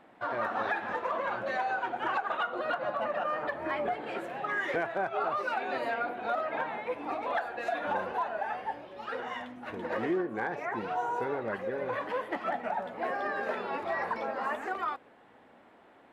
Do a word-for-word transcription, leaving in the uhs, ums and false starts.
I think it's furry. You're nasty, son of a gun. Come on.